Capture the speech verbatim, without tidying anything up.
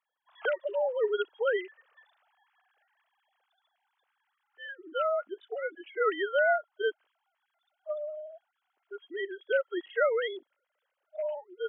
jumping all over the place. And uh, just wanted to show you that, that uh, this meat is definitely showing um, the